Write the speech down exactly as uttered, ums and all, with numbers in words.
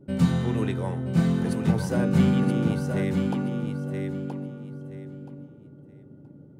Pour nous les grands, responsabilité.